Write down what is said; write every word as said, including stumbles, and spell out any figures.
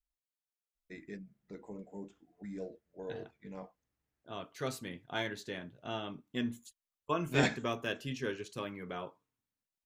in the quote-unquote real world, yeah. you know? Uh, trust me, I understand. Um, and fun fact about that teacher I was just telling you about,